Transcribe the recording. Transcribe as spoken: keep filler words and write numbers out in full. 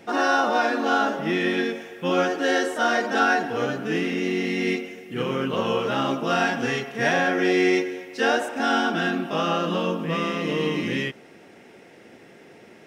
How I love you, for this I died for thee. Your load I'll gladly carry, just come and follow me.